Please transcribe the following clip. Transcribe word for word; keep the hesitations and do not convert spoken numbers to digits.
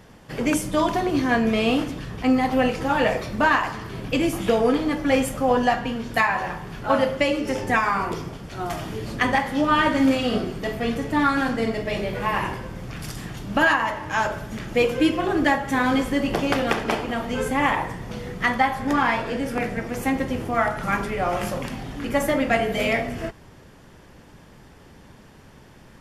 It is totally handmade and naturally colored, but it is done in a place called La Pintada, or the Painted Town. And that's why the name, the Painted Town and then the Painted Hat. But uh, the people in that town is dedicated on making of this hat. And that's why it is very representative for our country also, because everybody there